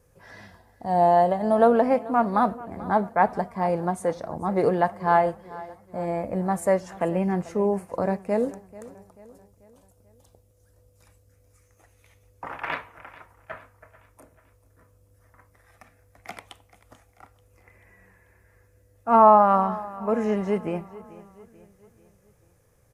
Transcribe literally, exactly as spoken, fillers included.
آه لأنه لولا هيك ما ما يعني ما ببعث لك هاي المسج أو ما بيقول لك هاي آه المسج. خلينا نشوف أوراكل. آه برج الجدي،